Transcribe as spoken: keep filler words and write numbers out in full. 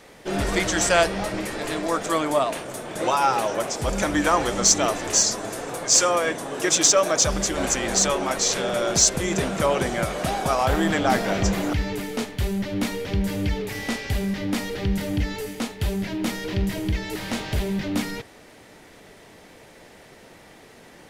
Feature set, it worked really well. Wow, what, what can be done with this stuff? It's, so it gives you so much opportunity and so much uh, speed in coding. Uh, well, I really like that.